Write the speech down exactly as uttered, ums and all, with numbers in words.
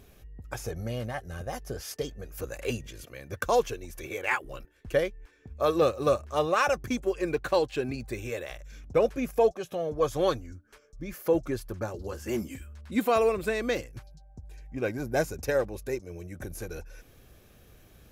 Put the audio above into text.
I said, man, that now that's a statement for the ages, man. The culture needs to hear that one, okay? Uh, look, look, a lot of people in the culture need to hear that. Don't be focused on what's on you. Be focused about what's in you. You follow what I'm saying, man? You're like, this, that's a terrible statement when you consider